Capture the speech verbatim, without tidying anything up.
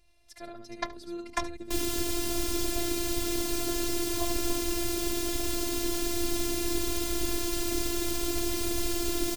It's kind of gonna take as we're looking to like the